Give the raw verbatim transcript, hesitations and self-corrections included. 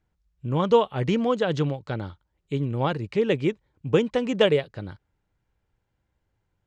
ᱱᱚᱶᱟ ᱫᱚ ᱟᱹᱰᱤ ᱢᱚᱸᱡᱽ ᱟᱸᱡᱚᱢᱚᱜ ᱠᱟᱱᱟ ! ᱤᱧ ᱱᱚᱶᱟ ᱨᱤᱠᱟᱹᱭ ᱞᱟᱹᱜᱤᱫ ᱵᱟᱹᱧ ᱛᱟᱺᱜᱤ ᱫᱟᱲᱮᱭᱟᱜ ᱠᱟᱱᱟ ᱾